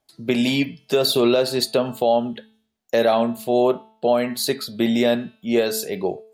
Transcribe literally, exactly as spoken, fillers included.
believed the solar system formed around four point six billion years ago.